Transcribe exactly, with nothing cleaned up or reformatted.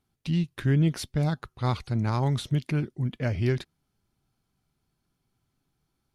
Die Königsberg brachte Nahrungsmittel und erhielt